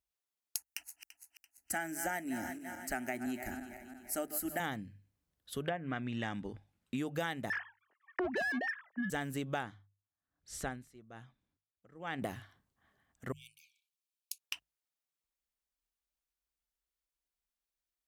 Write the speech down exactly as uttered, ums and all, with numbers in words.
Tanzania, Tanganyika. South Sudan, Sudan Mamilambo. Uganda, Zanzibar, Zanzibar. Rwanda, Rwanda.